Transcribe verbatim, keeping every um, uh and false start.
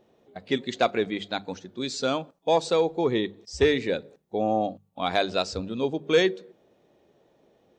aquilo que está previsto na Constituição possa ocorrer, seja com a realização de um novo pleito,